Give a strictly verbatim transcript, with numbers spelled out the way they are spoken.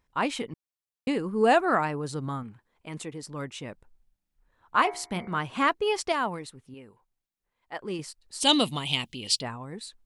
"I shouldn't do whoever I was among," answered his lordship. "I've spent my happiest hours with you. At least, some of my happiest hours."